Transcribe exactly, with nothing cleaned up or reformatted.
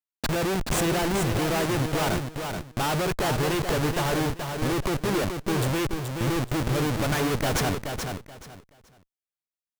शेराली दोराजेद्वारा बाबरका धेरै कविताहरू लोकप्रिय उज्बेक लोकगीतहरू बनाइएका छन्।